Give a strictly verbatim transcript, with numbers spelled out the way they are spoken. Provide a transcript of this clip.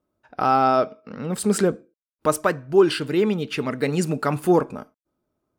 А, ну, в смысле, поспать больше времени, чем организму комфортно.